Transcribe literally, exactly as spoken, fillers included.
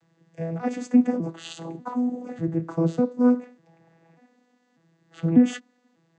And I just think that looks so cool. Every good close-up look. Finish.